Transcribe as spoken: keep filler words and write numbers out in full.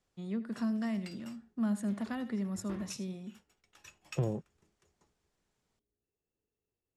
よく考えるんよ。まあその宝くじもそうだし、うん。